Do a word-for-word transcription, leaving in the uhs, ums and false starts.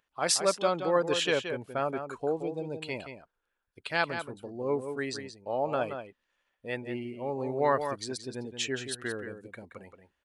I slept on board the ship and found it colder than the camp. The cabins were below freezing all night, and the only warmth existed in the cheery spirit of the company.